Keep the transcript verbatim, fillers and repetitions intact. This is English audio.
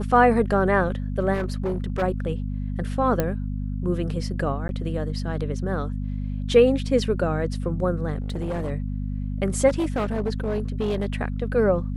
The fire had gone out, the lamps winked brightly, and Father, moving his cigar to the other side of his mouth, changed his regards from one lamp to the other, and said he thought I was growing to be an attractive girl.